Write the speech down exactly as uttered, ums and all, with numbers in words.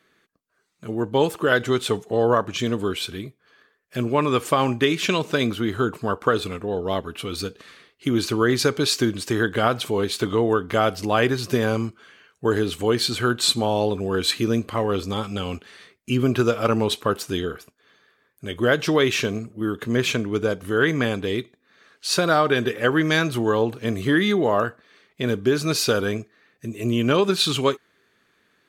Now, we're both graduates of Oral Roberts University, and one of the foundational things we heard from our president, Oral Roberts, was that he was to raise up his students to hear God's voice, to go where God's light is dim, where his voice is heard small, and where his healing power is not known, even to the uttermost parts of the earth. And at graduation, we were commissioned with that very mandate, sent out into every man's world, and here you are in a business setting, and, and you know this is what